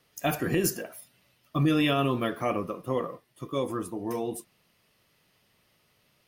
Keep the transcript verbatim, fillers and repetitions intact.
After his death, Emiliano Mercado del Toro took over as the world's